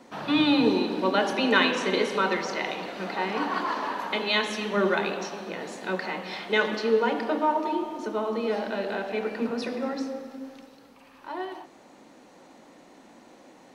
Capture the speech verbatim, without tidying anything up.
Hmm, well, let's be nice. It is Mother's Day, okay? And yes, you were right. Yes, okay. Now, do you like Vivaldi? Is Vivaldi a, a, a favorite composer of yours?